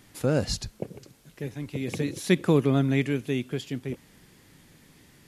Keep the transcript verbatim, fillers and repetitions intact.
first. Okay, thank you. Yes, it's Sid Caudle. I'm leader of the Christian People.